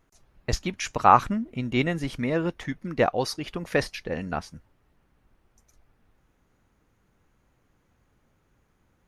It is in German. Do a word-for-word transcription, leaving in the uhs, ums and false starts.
Es gibt Sprachen, in denen sich mehrere Typen der Ausrichtung feststellen lassen.